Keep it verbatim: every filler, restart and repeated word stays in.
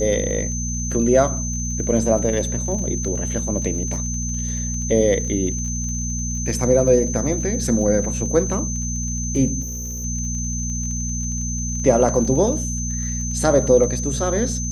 eh, que un día te pones delante del espejo y tu reflejo no te imita. Eh, y te está mirando directamente, se mueve por su cuenta y te habla con tu voz, sabe todo lo que tú sabes